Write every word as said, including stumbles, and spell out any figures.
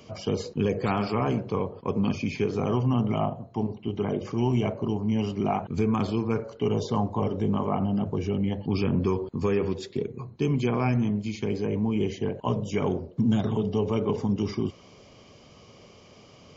przez lekarza i to odnosi się zarówno dla punktu drive-thru, jak również dla wymazówek, które są koordynowane na poziomie Urzędu Wojewódzkiego. Tym działaniem dzisiaj zajmuje się oddział Narodowego Funduszu